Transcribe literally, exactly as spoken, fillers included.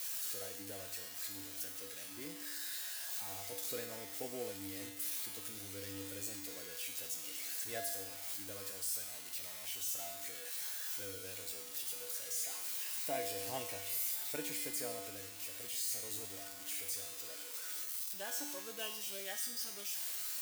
ktorá je vydávateľom knihy od Temple Grandin a od ktorej máme povolenie túto knihu verejne prezentovať a čítať z nej. Viac o vydavateľstve nájdete na našej stránke w w w bodka rozhodnite bodka es ká. Takže, Hanka, prečo špeciálna pedagogika? Prečo si sa rozhodla byť špeciálna pedagóg? Dá sa povedať, že ja som sa do